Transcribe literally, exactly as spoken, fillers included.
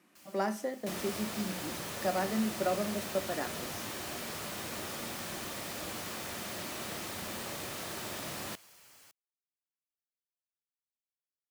A la plaça, accés i quintos, que ballen i proven les paperasses.